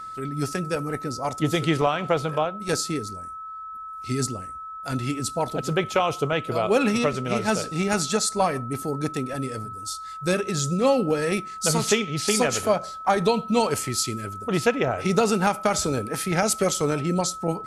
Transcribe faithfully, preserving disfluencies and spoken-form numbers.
Really, you think the Americans are... You think he's lying, President Biden? Uh, yes, he is lying. He is lying. And he is part of... That's a big charge to make about uh, well, he, the President of the United he has, States. He has just lied before getting any evidence. There is no way... No, such, he's seen, he's seen evidence. I don't know if he's seen evidence. Well, he said he has. He doesn't have personnel. If he has personnel, he must... Pro